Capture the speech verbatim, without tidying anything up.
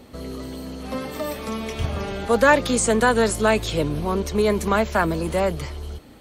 Podarkes and others like him want me and my family dead.